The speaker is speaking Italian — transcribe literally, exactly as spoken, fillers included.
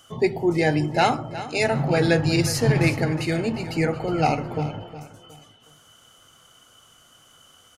peculiarità era quella di essere dei campioni di tiro con l'arco.